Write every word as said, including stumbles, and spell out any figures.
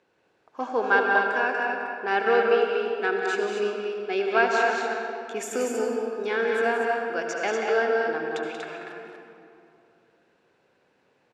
Hoho mar Makaka, Nairobi, Namchumi, Naivasha, Kisumu, Nyanza, Got Elgon na Mtwapa.